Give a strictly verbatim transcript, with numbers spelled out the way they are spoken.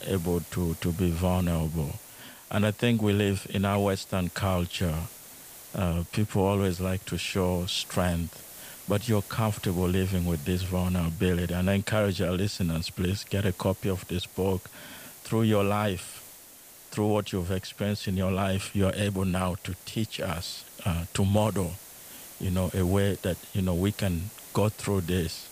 able to, to be vulnerable. And I think we live in our Western culture. Uh, people always like to show strength, but you're comfortable living with this vulnerability. And I encourage our listeners, please get a copy of this book. Through your life, through what you've experienced in your life, you're able now to teach us, uh, to model, you know, a way that, you know, we can go through this